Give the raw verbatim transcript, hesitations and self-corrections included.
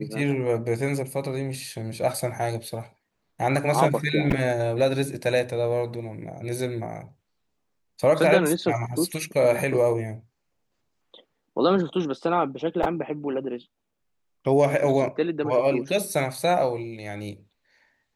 كتير بتنزل الفترة دي، مش مش أحسن حاجة بصراحة. عندك مثلا عبط فيلم يعني. آه، ولاد رزق تلاتة ده برضه لما نزل، مع اتفرجت تصدق عليه انا بس لسه ما ما شفتوش حسيتوش ك- ما حلو شفت أوي يعني. والله ما شفتوش، بس انا بشكل عام بحب ولاد رزق. هو بس هو التالت ده ما هو شفتوش. القصة نفسها أو ال- يعني